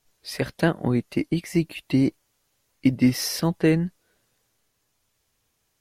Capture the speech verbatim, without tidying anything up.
Certains ont été exécutés et des centaines